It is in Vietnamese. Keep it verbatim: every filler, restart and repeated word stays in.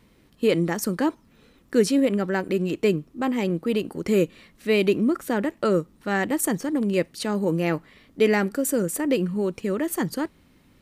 hiện đã xuống cấp. Cử tri huyện Ngọc Lặc đề nghị tỉnh ban hành quy định cụ thể về định mức giao đất ở và đất sản xuất nông nghiệp cho hộ nghèo để làm cơ sở xác định hộ thiếu đất sản xuất.